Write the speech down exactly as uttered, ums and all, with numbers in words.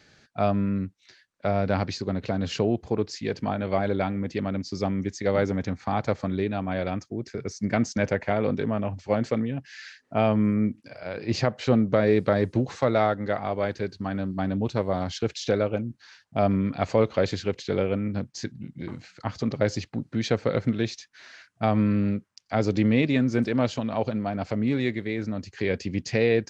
Ähm, äh, da habe ich sogar eine kleine Show produziert, mal eine Weile lang mit jemandem zusammen, witzigerweise mit dem Vater von Lena Meyer-Landrut. Das ist ein ganz netter Kerl und immer noch ein Freund von mir. Ähm, äh, ich habe schon bei, bei Buchverlagen gearbeitet. Meine, meine Mutter war Schriftstellerin, ähm, erfolgreiche Schriftstellerin, hat achtunddreißig Bü- Bücher veröffentlicht. Ähm, Also die Medien sind immer schon auch in meiner Familie gewesen und die Kreativität